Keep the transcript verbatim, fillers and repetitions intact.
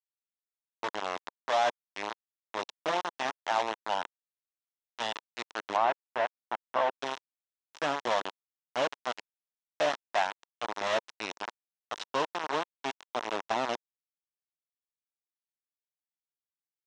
we're going to provide you with four and hours long. And if you're live check consulting, Soundgarden, Headhunting, Fastback, and Mad Season, a spoken word piece from Nirvana,